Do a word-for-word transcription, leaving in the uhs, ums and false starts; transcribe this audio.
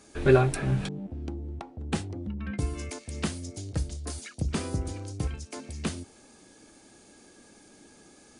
เวลา